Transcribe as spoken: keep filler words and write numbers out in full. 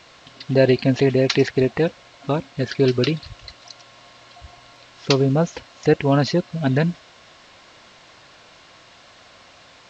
There you can see directory is created for S Q L Buddy. So we must set ownership and then